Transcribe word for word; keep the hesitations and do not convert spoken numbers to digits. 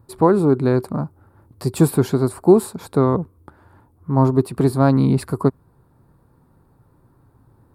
используют для этого. Ты чувствуешь этот вкус, что, может быть, и призвание есть какое-то.